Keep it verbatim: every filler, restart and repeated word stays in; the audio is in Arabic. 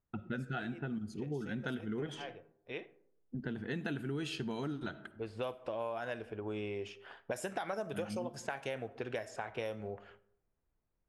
بس انت انت تسويق المسؤول، شخصيتك انت اللي في تسويق كل الوش. حاجه ايه. انت اللي في انت اللي في الوش بقول لك. بالظبط بالظبط اه، انا اللي في الويش. بس انت عامه بتروح شغلك فاهمني؟ الساعه كام وبترجع الساعه كام و...